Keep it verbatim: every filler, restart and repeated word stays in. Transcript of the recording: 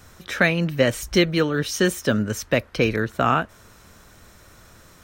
Trained vestibular system, the spectator thought.